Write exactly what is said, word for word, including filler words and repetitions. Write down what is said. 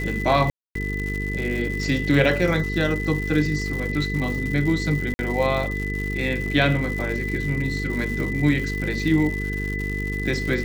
el bajo. Eh, si tuviera que rankear top tres instrumentos que más me gustan, primero va el piano. Me parece que es un instrumento muy expresivo. Después